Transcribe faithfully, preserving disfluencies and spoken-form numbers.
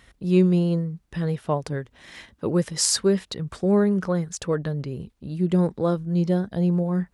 "You mean," Penny faltered, but with a swift, imploring glance toward Dundee, "you don't love Nita anymore?"